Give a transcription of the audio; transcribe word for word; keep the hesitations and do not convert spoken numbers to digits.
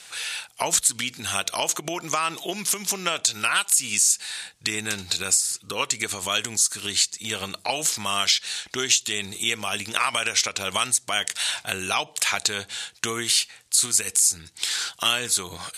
aufzubieten hat. Aufgeboten waren um fünfhundert Nazis, denen das dortige Verwaltungsgericht ihren Aufmarsch durch den ehemaligen Arbeiterstadtteil Wandsbek erlaubt hatte, durchzusetzen. Also,